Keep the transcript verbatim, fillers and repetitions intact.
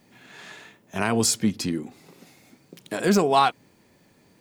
and I will speak to you. Now, there's a lot